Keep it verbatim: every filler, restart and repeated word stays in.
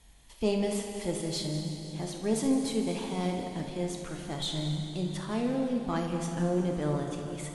famous physician, has risen to the head of his profession entirely by his own abilities